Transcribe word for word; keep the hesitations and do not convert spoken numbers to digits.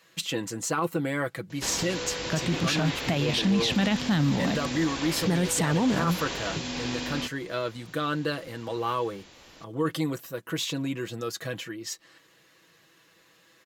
Kati Pusa teljesen ismeretlen volt. Mert hogy számomra? Working with Christian leaders in those countries.